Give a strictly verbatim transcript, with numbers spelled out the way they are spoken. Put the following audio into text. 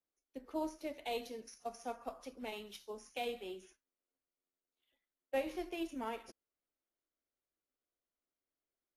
the causative agents of sarcoptic mange or scabies. Both of these mites